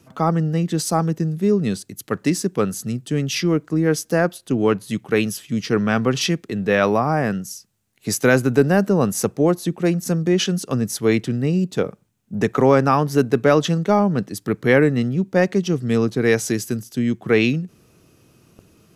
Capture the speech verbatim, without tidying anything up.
upcoming NATO summit in Vilnius, its participants need to ensure clear steps towards Ukraine's future membership in the alliance. He stressed that the Netherlands supports Ukraine's ambitions on its way to NATO. De Croo announced that the Belgian government is preparing a new package of military assistance to Ukraine,